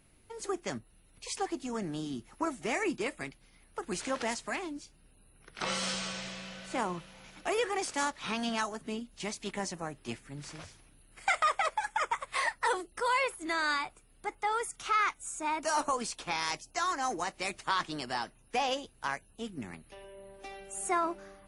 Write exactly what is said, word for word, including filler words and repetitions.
friends with them. Just look at you and me. We're very different, but we're still best friends. So, are you gonna stop hanging out with me just because of our differences? Of course not. But those cats said... Those cats don't know what they're talking about. They are ignorant. So,